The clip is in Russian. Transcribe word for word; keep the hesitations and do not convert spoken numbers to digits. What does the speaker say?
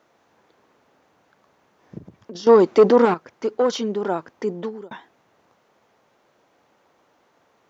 джой ты дурак ты очень дурак ты дура